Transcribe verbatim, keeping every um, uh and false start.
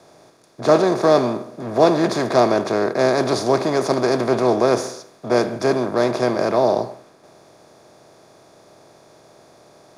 Judging from one YouTube commenter and, and just looking at some of the individual lists that didn't rank him at all,